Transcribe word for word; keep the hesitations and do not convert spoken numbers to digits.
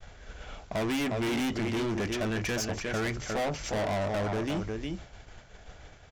Are we ready to deal with the challenges of caring for for our elderly?